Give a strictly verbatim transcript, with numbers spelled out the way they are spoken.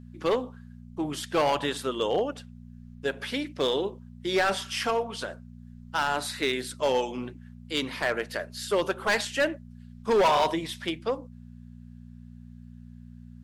people whose God is the Lord, the people he has chosen as his own inheritance. So the question, who are these people?